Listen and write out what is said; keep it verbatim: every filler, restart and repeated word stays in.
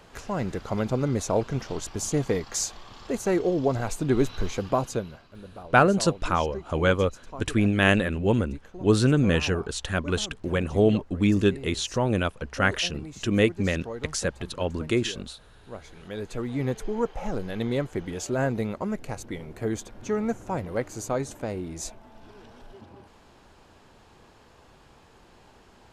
declined to comment on the missile control specifics. They say all one has to do is push a button. And the balance of power, however, between man and woman was in a measure established when home wielded a strong enough attraction to make men accept its obligations. Russian military units will repel an enemy amphibious landing on the Caspian coast during the final exercise phase.